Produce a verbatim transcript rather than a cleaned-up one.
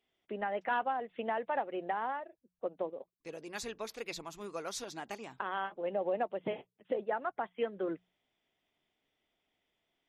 pina de cava al final para brindar con todo. Pero dinos el postre, que somos muy golosos, Natalia. Ah, bueno, bueno, pues se, se llama pasión dulce.